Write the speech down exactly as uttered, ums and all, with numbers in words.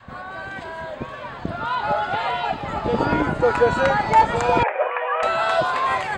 Jesse,